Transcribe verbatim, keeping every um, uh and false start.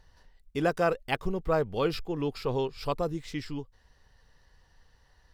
এলাকার এখনও প্রায় বয়স্ক লোকসহ শতাধিক শিশু